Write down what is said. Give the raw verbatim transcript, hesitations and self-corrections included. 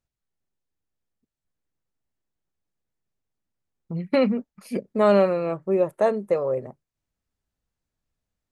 No, no, no, no, fui bastante buena.